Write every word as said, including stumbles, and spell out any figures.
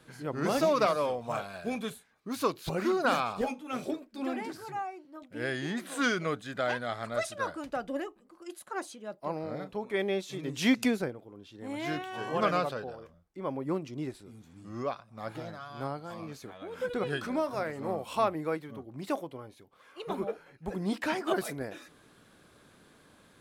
いや嘘だろお前。本当です。嘘つくな。本当なん本当なんです。どれぐらいのえいつの時代の話だ。福島君とはどれいつから知り合ったの？あの東京 エヌエスシー でじゅうきゅうさいの頃に知り合いました。今何歳だよ。今もうよんじゅうにです。うわ長いな。長いんですよ。だから熊谷の歯磨いてるとこ見たことないんですよ。僕僕にかいぐらいですね。